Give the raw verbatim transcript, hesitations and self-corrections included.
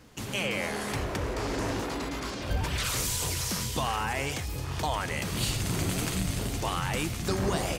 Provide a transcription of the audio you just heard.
Air. Bionic. By the way.